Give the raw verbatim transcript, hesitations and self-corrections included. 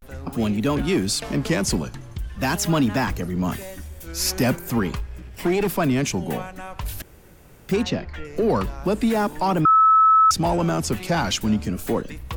one you don't use and cancel it. That's money back every month. Step three, create a financial goal. Paycheck, or let the app automate small amounts of cash when you can afford it.